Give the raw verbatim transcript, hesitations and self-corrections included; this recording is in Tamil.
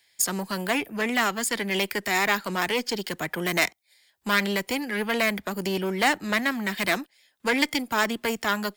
சமூகங்கள் வெள்ள அவசர நிலைக்கு தயாராகுமாறு எச்சரிக்கப்பட்டுள்ளன. மாநிலத்தின் ரிவர்லேண்ட் பகுதியில் உள்ள மனம் நகரம் வெள்ளத்தின் பாதிப்பை தாங்க